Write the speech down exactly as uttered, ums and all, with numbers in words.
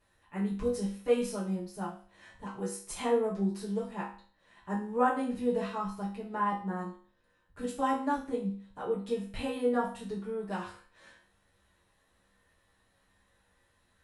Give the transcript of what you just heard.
And he put a face on himself that was terrible to look at, and running through the house like a madman, could find nothing that would give pain enough to the Gruagach.